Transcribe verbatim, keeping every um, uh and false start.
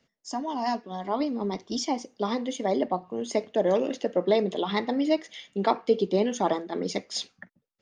Samal ajal pole Ravimiamet ise lahendusi välja pakkunud sektori oluliste probleemide lahendamiseks ning apteegiteenuse arendamiseks.